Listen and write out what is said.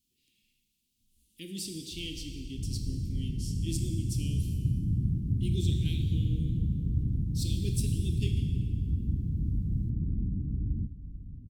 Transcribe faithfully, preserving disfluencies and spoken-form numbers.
Every single chance you can get to score points. It's going to be tough. Eagles are at home. So I'm going to I'm gonna pick